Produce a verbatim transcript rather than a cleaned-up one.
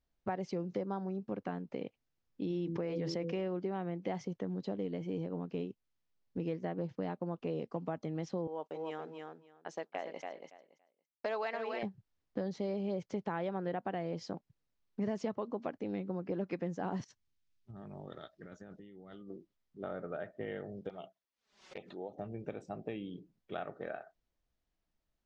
pareció un tema muy importante. Y pues yo sé que últimamente asiste mucho a la iglesia y dije como que Miguel tal vez pueda como que compartirme su opinión acerca de esto. Pero bueno, Pero Miguel, bueno. entonces este estaba llamando era para eso. Gracias por compartirme como que lo que pensabas. No, no, gra- gracias a ti. Igual, la verdad es que es un tema que estuvo bastante interesante y claro que da,